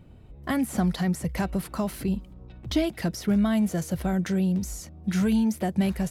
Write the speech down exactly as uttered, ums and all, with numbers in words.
and sometimes a cup of coffee. Jacobs reminds us of our dreams, dreams that make us